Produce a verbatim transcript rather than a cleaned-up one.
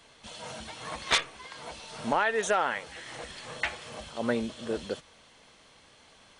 My design. I mean, the, the